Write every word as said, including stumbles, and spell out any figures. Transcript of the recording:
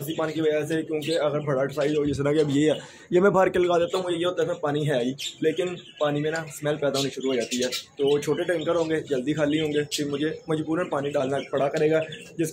पानी की वजह से, क्योंकि अगर बड़ा साइज हो जिस तरह कि अब ये है, ये मैं भर के लगा देता हूँ, ये होता है पानी है ही, लेकिन पानी में ना स्मेल पैदा होनी शुरू हो जाती है। तो छोटे टैंकर होंगे, जल्दी खाली होंगे, फिर मुझे मजबूरन पानी डालना पड़ा करेगा, जिस